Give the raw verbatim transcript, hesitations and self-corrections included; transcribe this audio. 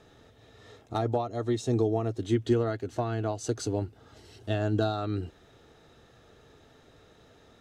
I bought every single one at the Jeep dealer I could find, all six of them. And um,